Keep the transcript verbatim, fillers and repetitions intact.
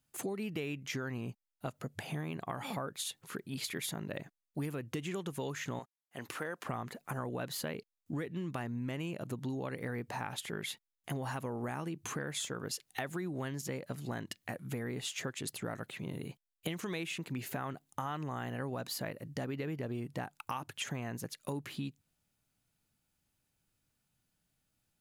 forty-day journey of preparing our hearts for Easter Sunday. We have a digital devotional and prayer prompt on our website written by many of the Blue Water area pastors, and we'll have a rally prayer service every Wednesday of Lent at various churches throughout our community. Information can be found online at our website at w w w dot optrans, that's O P